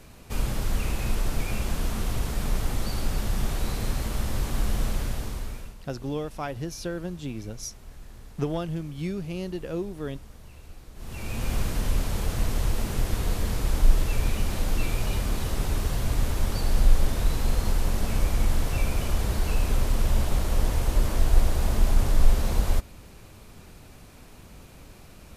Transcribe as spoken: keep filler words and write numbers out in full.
has glorified his servant Jesus, the one whom you handed over in